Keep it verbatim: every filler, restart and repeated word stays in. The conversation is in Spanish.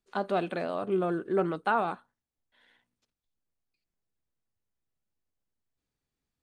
a tu alrededor lo, lo notaba.